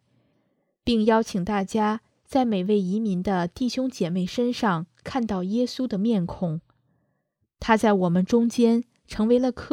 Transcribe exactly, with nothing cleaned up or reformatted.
并邀请大家在每位移民的弟兄姐妹身上看到耶稣的面孔。他在我们中间成为了客